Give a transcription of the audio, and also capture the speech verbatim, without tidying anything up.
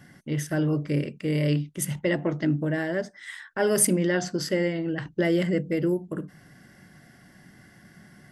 Es algo que, que, hay- que se espera por temporadas. Algo similar sucede en las playas de Perú,